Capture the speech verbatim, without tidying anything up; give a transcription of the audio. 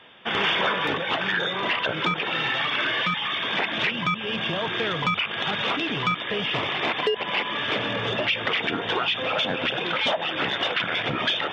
D H L Fairmont, Acadian Station.